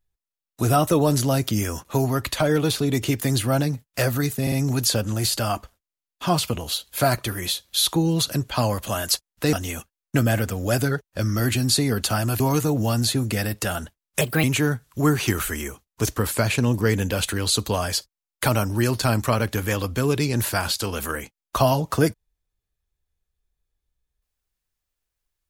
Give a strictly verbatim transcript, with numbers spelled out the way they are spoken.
Without the ones like you, who work tirelessly to keep things running, everything would suddenly stop. Hospitals, factories, schools, and power plants, they on you. No matter the weather, emergency, or time of, you're the ones who get it done. At Grainger, we're here for you with professional-grade industrial supplies. Count on real-time product availability and fast delivery. Call, click.